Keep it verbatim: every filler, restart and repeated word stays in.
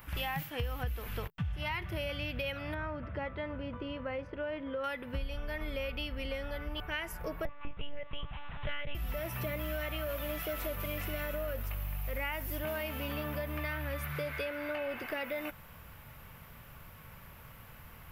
તૈયાર થયો હતો. તૈયાર થયેલી ડેમના ઉદ્ઘાટન વિધિ વાઇસરોય લોર્ડ વિલિંગન લેડી વિલિંગનની ખાસ ઉપસ્થિતિ હતી. તારીખ દસ જાન્યુઆરી ઓગણીસો છત્રીસના રોજ રાજરોય વિલિંગનના હસ્તે તેમનું ઉદ્ઘાટન